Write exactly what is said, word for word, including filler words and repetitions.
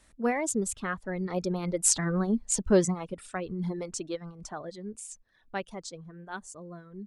"Where is Miss Catherine?" I demanded sternly, supposing I could frighten him into giving intelligence by catching him thus alone.